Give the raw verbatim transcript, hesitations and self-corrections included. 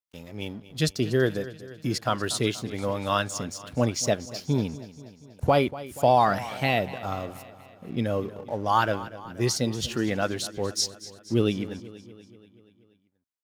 I mean, just to hear that these conversations have been going on since twenty seventeen, quite far ahead of, you know, a lot of this industry and other sports really even